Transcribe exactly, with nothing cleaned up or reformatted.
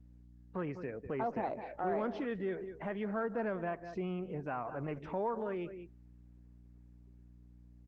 Please do, please okay. do. All we right. want you to do, have you heard that a vaccine is out? And they've totally